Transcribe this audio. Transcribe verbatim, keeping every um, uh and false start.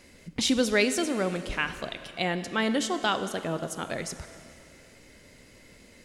She was raised as a Roman Catholic, and my initial thought was like, oh, that's not very surprising.